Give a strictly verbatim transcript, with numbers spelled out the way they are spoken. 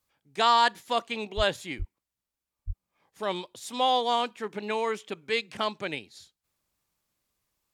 God fucking bless you. From small entrepreneurs to big companies.